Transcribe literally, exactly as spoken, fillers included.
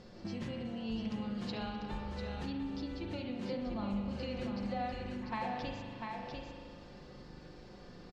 İkinci bölümü yayınlanacak. İkinci bölümde olan bu görüntüler herkes herkes